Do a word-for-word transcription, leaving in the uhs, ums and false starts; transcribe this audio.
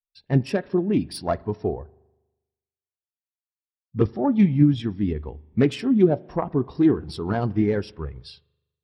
and check for leaks like before. Before you use your vehicle, make sure you have proper clearance around the air springs.